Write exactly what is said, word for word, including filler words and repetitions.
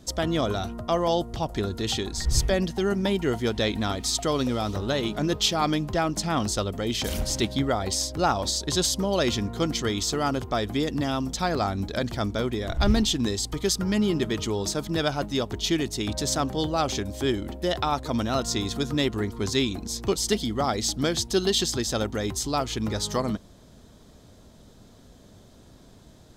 Española are all popular dishes. Spend the remainder of your date night strolling around the lake and the charming downtown celebration. Sticky rice. Laos is a small Asian country surrounded by Vietnam, Thailand, and Cambodia. I mention this because many individuals have never had the opportunity to sample Laotian food. There are commonalities with neighboring cuisines, but sticky rice most deliciously celebrates Laotian gastronomy.